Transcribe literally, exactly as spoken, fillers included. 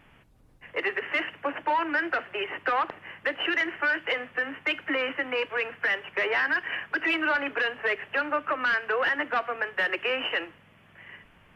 It is the fifth postponement of these talks that should in first instance take place in neighboring French Guiana between Ronnie Brunswick's Jungle Commando and a government delegation.